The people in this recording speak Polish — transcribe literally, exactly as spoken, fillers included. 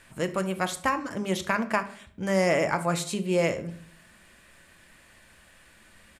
ponieważ tam mieszkanka, a właściwie